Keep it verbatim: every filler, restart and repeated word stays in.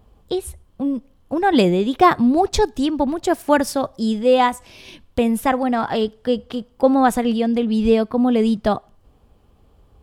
es un, uno le dedica mucho tiempo, mucho esfuerzo, ideas, pensar, bueno, eh, que, que, cómo va a ser el guión del video, cómo lo edito.